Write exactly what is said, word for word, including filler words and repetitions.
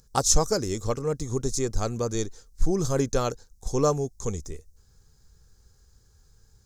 আজ সকালে ঘটনাটি ঘটেছে ধানবাদের ফুলহাঁড়িটাঁড় খোলামুখ খনিতে